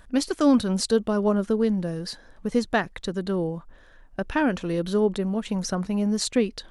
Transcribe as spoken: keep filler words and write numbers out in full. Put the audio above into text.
Mister Thornton stood by one of the windows, with his back to the door, apparently absorbed in watching something in the street.